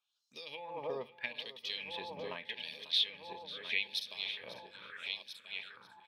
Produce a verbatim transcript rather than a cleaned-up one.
The Hornker of Patrick Jones's nightmares, James Barker. James Barker.